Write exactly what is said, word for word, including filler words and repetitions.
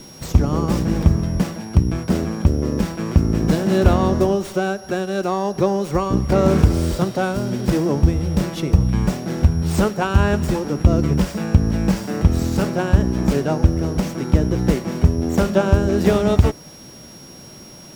Strong. Then it all goes flat, then it all goes wrong, 'cause sometimes you're a windshield, sometimes you're the bucket, sometimes it all comes together, baby. Sometimes you're a